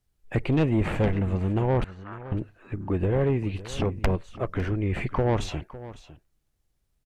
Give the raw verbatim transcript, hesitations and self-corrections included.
Akken ad yeffer lebḍen aɣursan deg udrar ideg tṣubbeḍ aqjun yif-ik ɣur-sen.